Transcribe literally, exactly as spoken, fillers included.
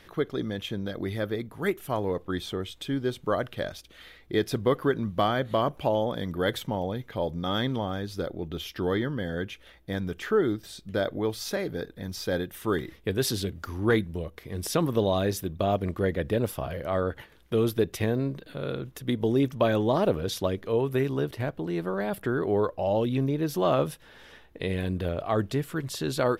quickly mention that we have a great follow-up resource to this broadcast. It's a book written by Bob Paul and Greg Smalley called Nine Lies That Will Destroy Your Marriage and the Truths That Will Save It and Set It Free. Yeah, this is a great book, and some of the lies that Bob and Greg identify are those that tend uh, to be believed by a lot of us, like, oh, they lived happily ever after, or all you need is love. And uh, our differences are